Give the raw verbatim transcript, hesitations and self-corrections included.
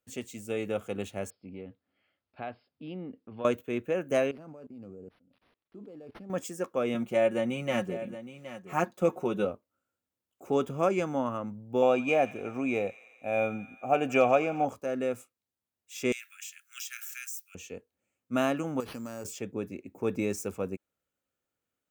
چه چیزایی داخلش هست دیگه. پس این وایت پیپر دقیقاً باید اینو برسونه. تو بلاکچین ما چیز قایم کردنی نداریم، حتی کدا کدهای ما هم باید روی حال جاهای مختلف شیء باشه، مشخص باشه، معلوم باشه من از چه کدی استفاده